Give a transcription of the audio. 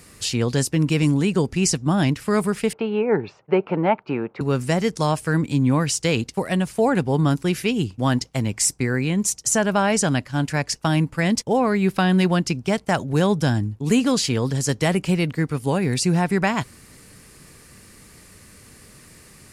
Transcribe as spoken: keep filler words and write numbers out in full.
Shield has been giving legal peace of mind for over fifty years. They connect you to a vetted law firm in your state for an affordable monthly fee. Want an experienced set of eyes on a contract's fine print, or you finally want to get that will done? Legal Shield has a dedicated group of lawyers who have your back.